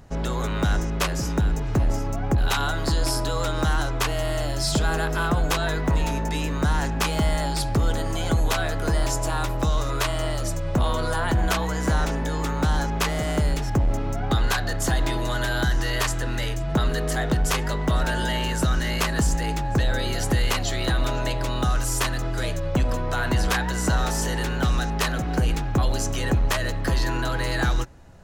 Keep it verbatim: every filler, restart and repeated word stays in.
Doing my best, my best. I'm just doing my best. Try to outwork me, be my guest. Putting in work, less time for rest. All I know is I'm doing my best. I'm not the type you wanna underestimate. I'm the type to take up all the lanes on the interstate. Barriers to entry, I'ma make them all disintegrate. You can find these rappers all sitting on my dinner plate. Always getting better, cause you know that I would